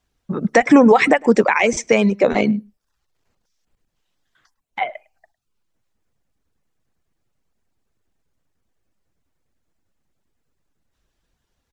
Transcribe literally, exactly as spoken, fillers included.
بتاكله لوحدك وتبقى عايز تاني كمان.